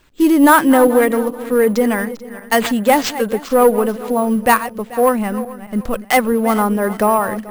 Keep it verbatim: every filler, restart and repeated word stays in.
He did not know where to look for a dinner, as he guessed that the crow would have flown back before him and put everyone on their guard.